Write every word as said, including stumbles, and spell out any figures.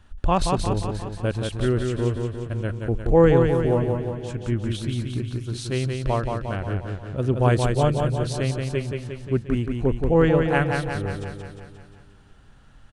Possible that a spiritual and a corporeal form should be received into the same part of matter, otherwise one and the same thing would be corporeal and spiritual.